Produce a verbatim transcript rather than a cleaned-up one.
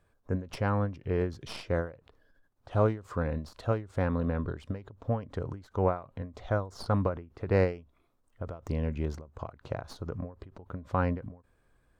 then the challenge is share it. Tell your friends, tell your family members, make a point to at least go out and tell somebody today about the Energy is Love podcast so that more people can find it. More